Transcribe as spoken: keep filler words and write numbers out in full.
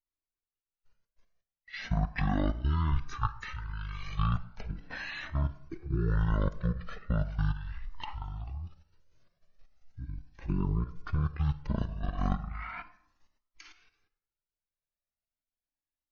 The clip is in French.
Ce dernier est utilisé pour secourir d'autres véhicules ou pour l'autodépannage.